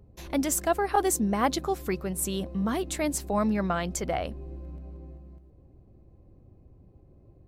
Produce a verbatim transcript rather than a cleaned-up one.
and discover how this magical frequency might transform your mind today.